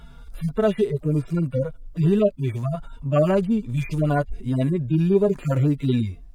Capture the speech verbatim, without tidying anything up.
सतराशे एकोणीस नंतर पहिला पेशवा बाळाजी विश्वनाथ यांनी दिल्लीवर चढाई केली.